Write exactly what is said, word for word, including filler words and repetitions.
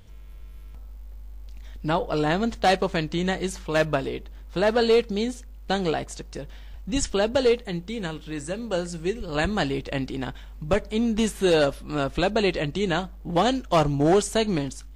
Now eleventh type of antenna is flabellate. Flabellate means tongue-like structure. This flabellate antenna resembles with lamellate antenna, but in this uh, flabellate antenna, one or more segments